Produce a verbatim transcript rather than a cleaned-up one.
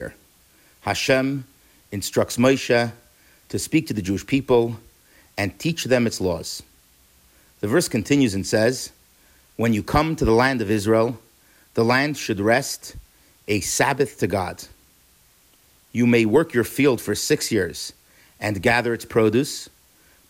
Hashem instructs Moshe to speak to the Jewish people and teach them its laws. The verse continues and says, when you come to the land of Israel, the land should rest a Sabbath to God. You may work your field for six years and gather its produce,